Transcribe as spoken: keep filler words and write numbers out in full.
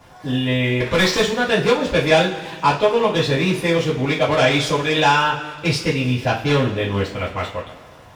le prestes una atención especial a todo lo que se dice o se publica por ahí sobre la esterilización de nuestras mascotas.